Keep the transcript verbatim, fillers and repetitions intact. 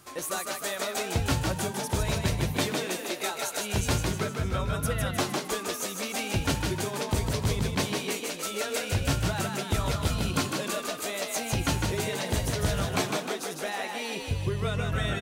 It's like a family. I do explain it. You feel it if you got the steez. You reppin' Melbourne town, you in the C B D. We go to Greek for me to be a G L E. Riding me on E, another fancy. They in a hipster and I'm with my bitches baggy. We run around.